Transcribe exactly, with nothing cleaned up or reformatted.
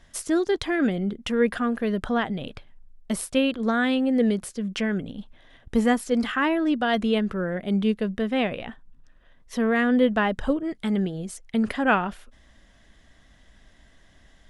Still determined to reconquer the Palatinate, a state lying in the midst of Germany, possessed entirely by the Emperor and Duke of Bavaria, surrounded by potent enemies and cut off